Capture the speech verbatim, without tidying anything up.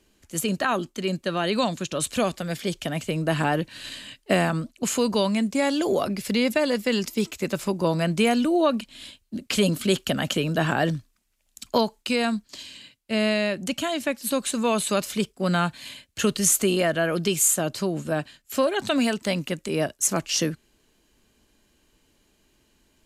Det är inte alltid, inte varje gång förstås, prata med flickorna kring det här um, och få igång en dialog. För det är väldigt, väldigt viktigt att få igång en dialog kring flickorna kring det här. Och uh, uh, det kan ju faktiskt också vara så att flickorna protesterar och dissar Tove för att de helt enkelt är svartsjuka.